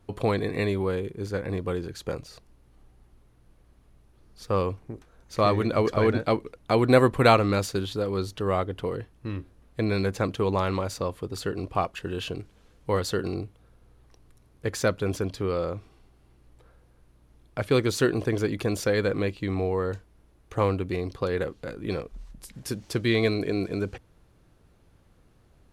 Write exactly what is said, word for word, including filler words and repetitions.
point in any way is at anybody's expense. So, so Can I wouldn't, I, I would, I, I would never put out a message that was derogatory hmm. in an attempt to align myself with a certain pop tradition or a certain acceptance into a. I feel like there's certain things that you can say that make you more prone to being played at, at you know, to to being in in in the.